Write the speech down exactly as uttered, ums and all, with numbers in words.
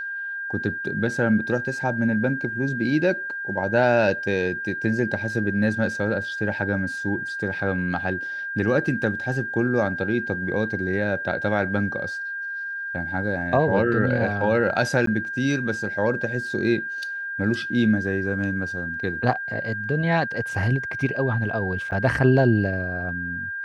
كنت بت... مثلا بتروح تسحب من البنك فلوس بإيدك، وبعدها ت... ت... تنزل تحاسب الناس، مثلا سواء تشتري حاجة من السوق، تشتري حاجة من محل. دلوقتي انت بتحاسب كله عن طريق التطبيقات اللي هي بتاع تبع البنك اصلا. فاهم حاجة؟ يعني اه بقى الحوار الدنيا. الحوار اسهل بكتير، بس الحوار تحسه ايه، ملوش قيمة زي زمان مثلا كده. لا الدنيا اتسهلت كتير قوي عن الاول، فده خلى